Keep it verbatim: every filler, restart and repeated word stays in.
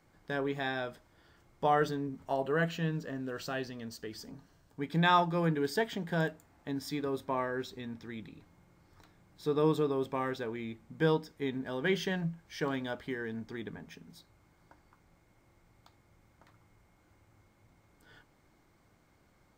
that we have bars in all directions and their sizing and spacing. We can now go into a section cut and see those bars in three D. So those are those bars that we built in elevation, showing up here in three dimensions.